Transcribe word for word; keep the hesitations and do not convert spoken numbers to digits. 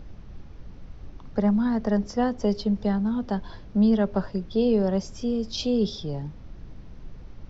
Прямая трансляция чемпионата мира по хоккею Россия-Чехия.